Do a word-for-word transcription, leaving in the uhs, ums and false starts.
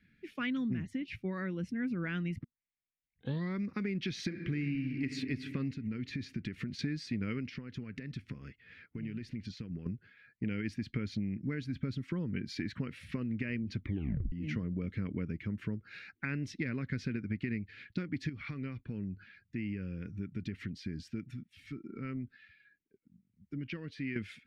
Final hmm. message for our listeners around these? Um, I mean, just simply, it's it's fun to notice the differences, you know, and try to identify when you're listening to someone, you know, is this person, where is this person from? It's it's quite a fun game to play. You try and work out where they come from. And yeah, like I said at the beginning, don't be too hung up on the uh, the, the differences. The, the, um, the majority of